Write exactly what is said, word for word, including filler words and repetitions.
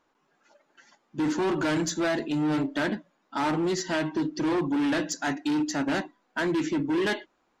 Before guns were invented, armies had to throw bullets at each other, and if a bullet